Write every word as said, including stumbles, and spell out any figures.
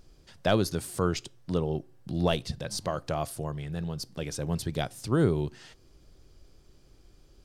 That was the first little light that sparked off for me. And then once, like I said, once we got through,